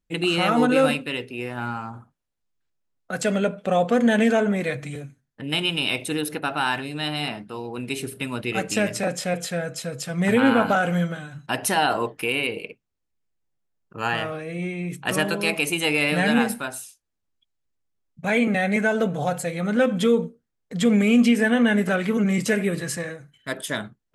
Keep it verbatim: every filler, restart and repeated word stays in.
भी है, हाँ वो भी वहीं मतलब, पे रहती है, हाँ। अच्छा मतलब प्रॉपर नैनीताल में ही रहती है। नहीं नहीं नहीं, एक्चुअली उसके पापा आर्मी में हैं, तो उनकी शिफ्टिंग होती रहती अच्छा है। अच्छा अच्छा अच्छा अच्छा अच्छा, मेरे भी पापा हाँ। आर्मी में है। अच्छा, ओके। वाह हाँ यार। भाई तो अच्छा, तो क्या कैसी जगह है उधर नैनी आसपास? भाई नैनीताल तो बहुत सही है, मतलब जो जो मेन चीज है ना नैनीताल की, वो नेचर की वजह से है। अच्छा।